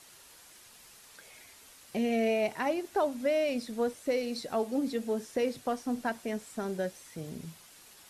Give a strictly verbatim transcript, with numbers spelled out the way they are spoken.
Eh, aí talvez vocês alguns de vocês possam estar pensando assim